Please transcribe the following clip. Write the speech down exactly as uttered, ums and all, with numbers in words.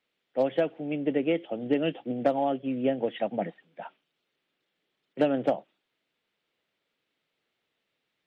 러시아 국민들에게 전쟁을 정당화하기 위한 것이라고 말했습니다. 그러면서